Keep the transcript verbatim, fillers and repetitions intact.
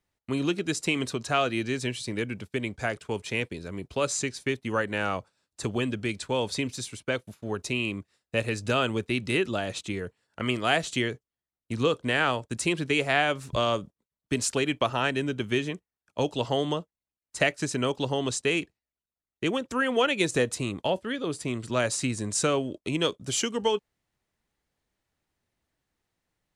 when you look at this team in totality, it is interesting. They're the defending Pac twelve champions. I mean, plus six fifty right now to win the Big twelve seems disrespectful for a team that has done what they did last year. I mean, last year, you look now, the teams that they have uh, been slated behind in the division, Oklahoma, Texas, and Oklahoma State, they went three and one against that team, all three of those teams last season. So, you know, the Sugar Bowl